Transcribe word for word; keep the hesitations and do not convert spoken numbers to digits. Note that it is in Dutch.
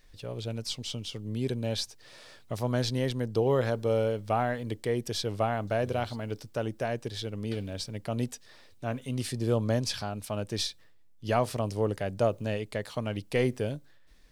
Weet je wel, we zijn net soms een soort mierennest waarvan mensen niet eens meer doorhebben waar in de keten ze waar aan bijdragen, maar in de totaliteit er is er een mierennest. En ik kan niet naar een individueel mens gaan van het is jouw verantwoordelijkheid dat. Nee, ik kijk gewoon naar die keten